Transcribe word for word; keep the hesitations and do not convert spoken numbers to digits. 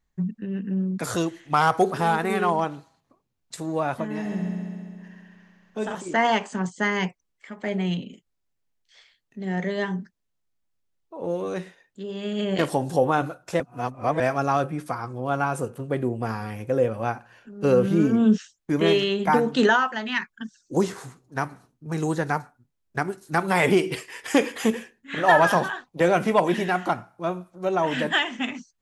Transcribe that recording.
อืมอืมอืมก็คือมาปุ๊บดีฮาแน่ดีนอนชัวร์คใช่นเนี้ยโอเค สอดแทรกสอดแทรกเข้าไปในเนื้อเรื่องโอ้ยเย่เนี่ยผมผมอ่ะแค่มาว่าแวะมาเล่าให้พี่ฟังเพราะว่าล่าสุดเพิ่งไปดูมาไงก็เลยแบบว่าอืเออพี่มดีคือแม่งการดูกี่รอบแล้วเนี่ย อุ้ยนับไม่รู้จะนับนับนับไงอะพี่มันออกมาสองเดี๋ยวก่อนพี่บอกวิธีนับก่อนว่าว่าเราจะ